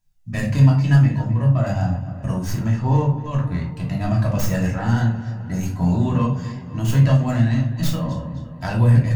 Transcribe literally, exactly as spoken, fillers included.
ver qué máquina me compro para producir mejor, que, que tenga más capacidad de RAM, de disco duro. No soy tan bueno en eso. Algo es, es